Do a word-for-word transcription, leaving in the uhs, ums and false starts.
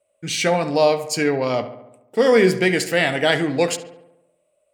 Just showing love to uh, clearly his biggest fan, a guy who looks